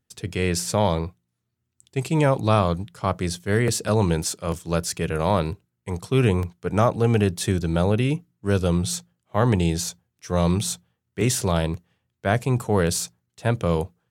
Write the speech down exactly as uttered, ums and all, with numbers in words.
to Gay's song, Thinking Out Loud copies various elements of Let's Get It On, including, but not limited to, the melody, rhythms, harmonies, drums, bass line, backing chorus, tempo,